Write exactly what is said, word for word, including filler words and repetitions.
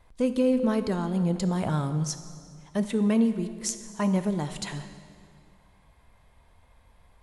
They gave my darling into my arms, and through many weeks I never left her.